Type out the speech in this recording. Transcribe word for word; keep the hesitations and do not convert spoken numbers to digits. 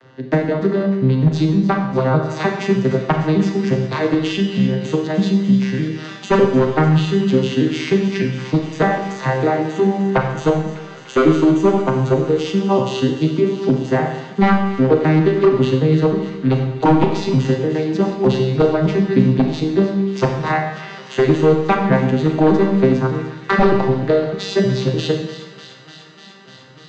代表这个民进党我要参选这个党内初选台北市议员松山新地区，所以我当时就是选举负债才来做党总。所以说做党总的时候是一点负债，那我代表又不是那种领固定薪水的那种，我是一个完全零底薪的状态。所以说当然就是过着非常刻苦的生先生。